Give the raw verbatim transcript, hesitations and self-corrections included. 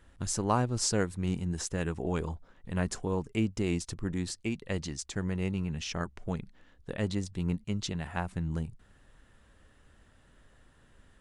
My saliva served me in the stead of oil, and I toiled eight days to produce eight edges terminating in a sharp point, the edges being an inch and a half in length.